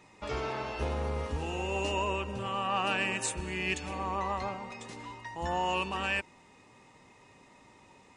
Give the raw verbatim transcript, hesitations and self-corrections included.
Good night, sweetheart, all my